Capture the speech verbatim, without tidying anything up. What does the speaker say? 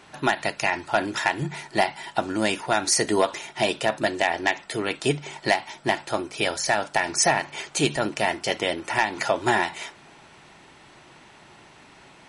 มาตรการผ่อนผันและอำนวยความสะดวกให้กับบรรดานักธุรกิจและนักท่องเที่ยวชาวต่างชาติที่ต้องการจะเดินทางเข้ามา